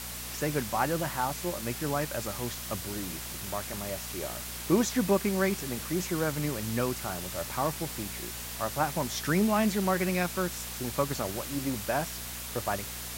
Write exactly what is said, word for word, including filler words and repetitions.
Say goodbye to the hassle and make your life as a host a breeze with MarketMySTR. Boost your booking rates and increase your revenue in no time with our powerful features. Our platform streamlines your marketing efforts so you can focus on what you do best, providing